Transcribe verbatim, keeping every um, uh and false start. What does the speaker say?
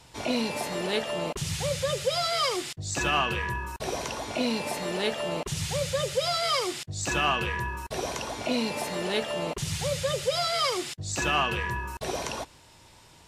It's liquid. It's a gas! Solid. It's liquid. It's a gas! Solid. It's liquid. It's a gas! Solid.